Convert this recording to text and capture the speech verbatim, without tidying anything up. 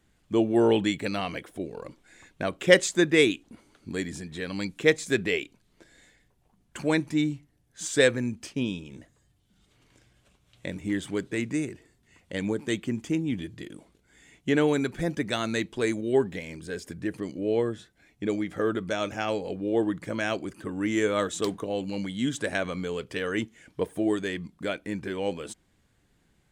the World Economic Forum. Now, catch the date, ladies and gentlemen, catch the date. twenty seventeen. And here's what they did and what they continue to do. You know, in the Pentagon, they play war games as to different wars. You know, we've heard about how a war would come out with Korea, our so-called, when we used to have a military before they got into all this